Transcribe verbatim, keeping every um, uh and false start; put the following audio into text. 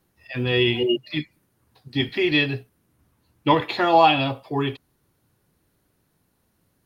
and they de- defeated North Carolina forty-two.